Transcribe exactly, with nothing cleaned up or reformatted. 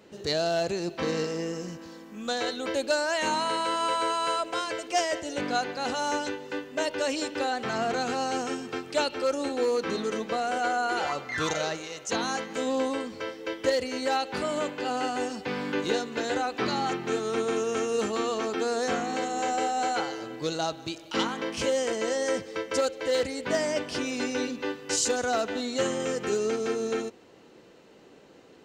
प्यार पे मैं लुट गया, मान के दिल का कहा मैं कहीं का ना रहा, क्या करूँ वो दिलरुबा। बुरा ये जादू तेरी आँखों का, ये मेरा कातिल हो गया। गुलाबी आंखें जो तेरी देखी, शराबी ये दिल